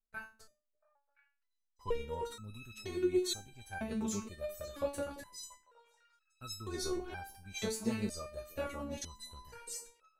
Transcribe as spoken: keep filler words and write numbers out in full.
پولینورت مدیر چهل و یک ساله طرح بزرگ دفتر خاطرات است. از دو هزار و هفت بیش از ده هزار دفتر را نجات داده است.